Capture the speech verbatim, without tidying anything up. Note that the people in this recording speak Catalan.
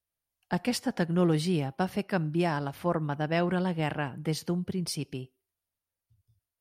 Aquesta tecnologia va fer canviar la forma de veure la guerra des d'un principi.